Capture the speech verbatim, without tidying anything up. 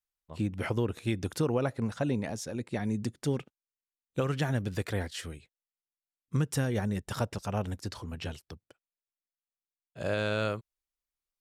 أكيد بحضورك أكيد دكتور، ولكن خليني أسألك يعني دكتور، لو رجعنا بالذكريات شوي، متى يعني اتخذت القرار أنك تدخل مجال الطب؟ أه